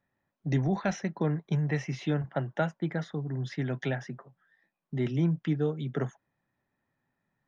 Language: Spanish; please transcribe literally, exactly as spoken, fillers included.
dibújase con indecisión fantástica sobre un cielo clásico, de límpido y profundo.